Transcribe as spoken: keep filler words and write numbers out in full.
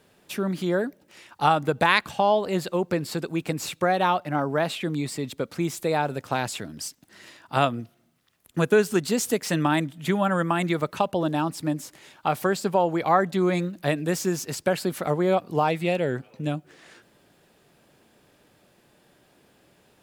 Room here. Uh, the back hall is open so that we can spread out in our restroom usage, but please stay out of the classrooms. Um, With those logistics in mind, I do want to remind you of a couple announcements. Uh, first of all, we are doing, and this is especially for, are we live yet or no?